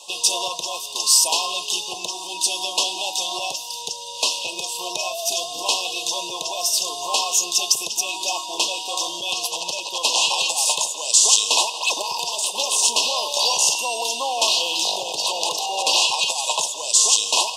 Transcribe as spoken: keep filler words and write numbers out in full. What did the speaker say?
Till our breath goes silent, keep it moving till there ain't nothing left. And if we're left here blinded when the west horizon takes the day back, we'll make our remains, we'll make our remains. Question. Ask what's the work, what's going on? Ain't nothing going on. I got a question.